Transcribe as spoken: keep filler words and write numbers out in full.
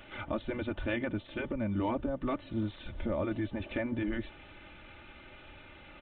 Außerdem ist er Träger des Silbernen Lorbeerblatts. Das ist für alle, die es nicht kennen, die höchste